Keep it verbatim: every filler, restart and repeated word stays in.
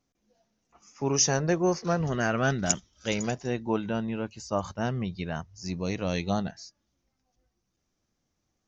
فروشنده گفت من هنرمندم. قیمت گلدانی را که ساخته‌ام می گیرم. زیبایی رایگان است.